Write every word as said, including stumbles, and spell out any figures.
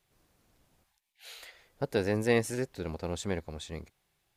あとは全然 エスゼット でも楽しめるかもしれんけど。